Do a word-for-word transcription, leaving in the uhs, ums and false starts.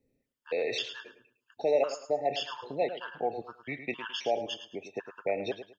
e, işte, bu kadar aslında her şey ortadayken orada büyük bir iş varmış gösterir bence.